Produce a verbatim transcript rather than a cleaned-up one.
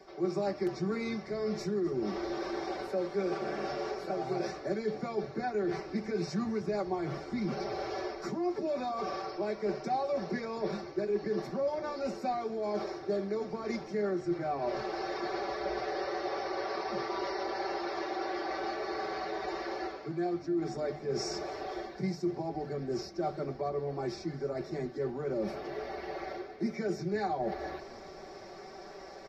was like a dream come true. It felt good, man. It felt good. And it felt better because Drew was at my feet, crumpled up like a dollar bill that had been thrown on the sidewalk that nobody cares about. But now Drew is like this piece of bubble gum that's stuck on the bottom of my shoe that I can't get rid of. Because now,